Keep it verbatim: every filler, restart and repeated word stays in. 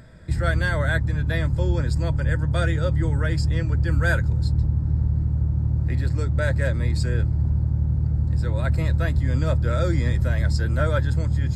right now are acting a damn fool, and it's lumping everybody of your race in with them radicalists. He just looked back at me. He said, he said, well, I can't thank you enough. Do I owe you anything? I said, no, I just want you to